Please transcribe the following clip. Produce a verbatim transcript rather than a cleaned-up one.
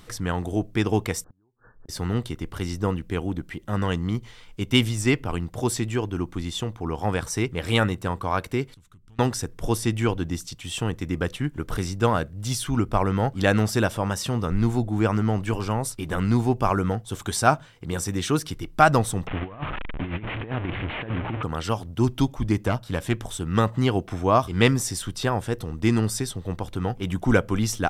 Mais en gros, Pedro Castillo, son nom, qui était président du Pérou depuis un an et demi, était visé par une procédure de l'opposition pour le renverser, mais rien n'était encore acté. Pendant que cette procédure de destitution était débattue, le président a dissous le Parlement, il a annoncé la formation d'un nouveau gouvernement d'urgence et d'un nouveau Parlement. Sauf que ça, eh bien, c'est des choses qui n'étaient pas dans son pouvoir. Les experts décrivent ça du coup comme un genre d'auto-coup d'État qu'il a fait pour se maintenir au pouvoir, et même ses soutiens en fait ont dénoncé son comportement, et du coup la police l'a